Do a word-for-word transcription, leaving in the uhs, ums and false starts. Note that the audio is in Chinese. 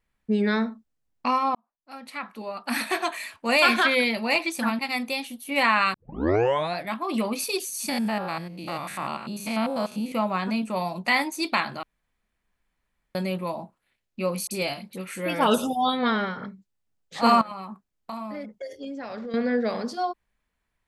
你呢？哦，呃，差不多。我也是我也是喜欢看看电视剧啊，呃，然后游戏现在玩的比较少了，以前我挺喜欢玩那种单机版的游戏，就是轻小说嘛，是吗？嗯，类似嗯。轻小说那种，就